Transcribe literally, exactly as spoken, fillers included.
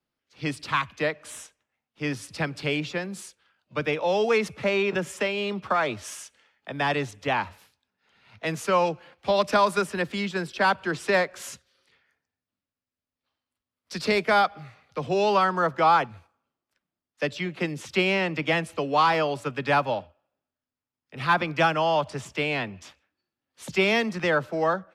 his tactics, his temptations, but they always pay the same price, and that is death. And so Paul tells us in Ephesians chapter six to take up the whole armor of God, that you can stand against the wiles of the devil, and having done all, to stand. Stand, therefore,